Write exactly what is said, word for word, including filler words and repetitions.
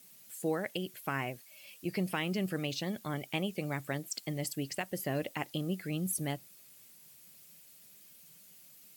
four eight five. You can find information on anything referenced in this week's episode at amy green smith